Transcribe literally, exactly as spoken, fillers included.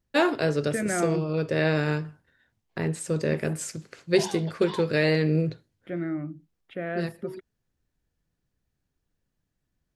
Ja, also das ist Genau, so der, eins so der ganz wichtigen kulturellen genau. Jazz, das Merkmale.